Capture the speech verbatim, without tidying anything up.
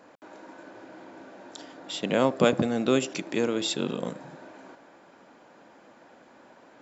сериал папины дочки первый сезон